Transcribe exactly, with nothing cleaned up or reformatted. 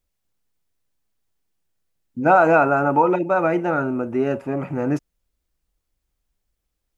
لا لا لا، انا بقول لك بقى بعيدا عن الماديات، فاهم؟ احنا